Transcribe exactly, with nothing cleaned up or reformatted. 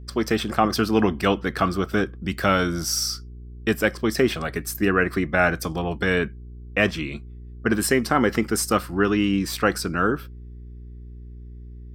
exploitation comics, there's a little guilt that comes with it because it's exploitation. Like, it's theoretically bad. It's a little bit edgy. But at the same time, I think this stuff really strikes a nerve.